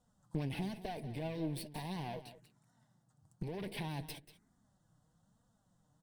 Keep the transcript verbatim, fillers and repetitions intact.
When Hathach goes out, Mordecai t-